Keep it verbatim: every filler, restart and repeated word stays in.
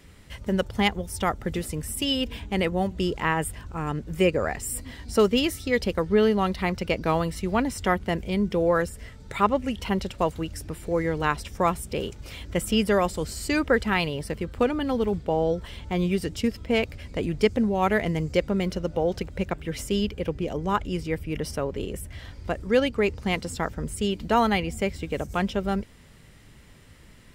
then the plant will start producing seed and it won't be as um, vigorous. So these here take a really long time to get going, so you want to start them indoors probably ten to twelve weeks before your last frost date. The seeds are also super tiny, so if you put them in a little bowl and you use a toothpick that you dip in water and then dip them into the bowl to pick up your seed, it'll be a lot easier for you to sow these. But really great plant to start from seed. one dollar ninety-six, you get a bunch of them.